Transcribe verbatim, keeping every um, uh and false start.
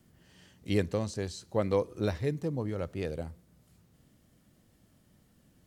Y entonces, cuando la gente movió la piedra,